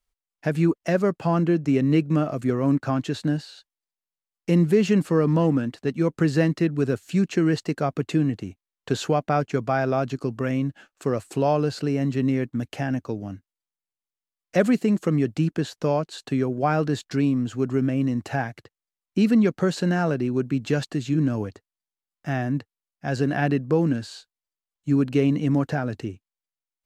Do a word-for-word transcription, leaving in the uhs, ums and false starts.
Have you ever pondered the enigma of your own consciousness? Envision for a moment that you're presented with a futuristic opportunity to swap out your biological brain for a flawlessly engineered mechanical one. Everything from your deepest thoughts to your wildest dreams would remain intact. Even your personality would be just as you know it. And, as an added bonus, you would gain immortality.